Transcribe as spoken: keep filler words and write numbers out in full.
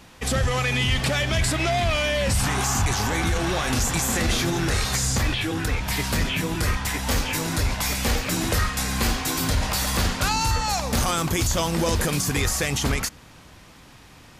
To everyone in the U K, make some noise! This is Radio one's Essential Mix. Essential Mix, Essential Mix, Essential Mix, Essential Mix. Oh! Hi, I'm Pete Tong. Welcome to the Essential Mix.